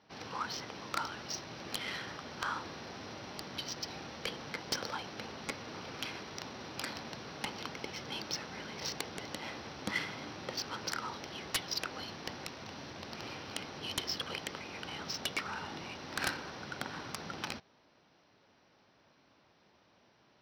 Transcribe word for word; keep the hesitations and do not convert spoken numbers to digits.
more soothing colors. Um, just pink to light pink. I think these names are really stupid. This one's called You Just Wait. You just wait for your nails to dry.